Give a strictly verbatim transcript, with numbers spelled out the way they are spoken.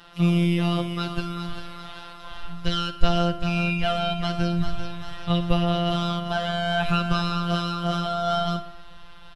की आमद दाता की आमद अबा मरहबा